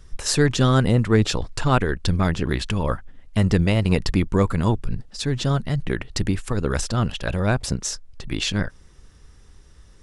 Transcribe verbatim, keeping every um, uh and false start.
Sir John and Rachel tottered to Marjorie's door, and demanding it to be broken open, Sir John entered to be further astonished at her absence, to be sure.